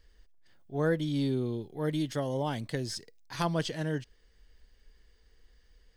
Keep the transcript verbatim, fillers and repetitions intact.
Where do you where do you draw the line? Because how much energy